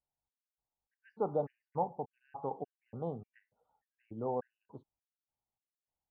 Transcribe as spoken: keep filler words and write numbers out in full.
Questo organismo, popolato ovviamente dai loro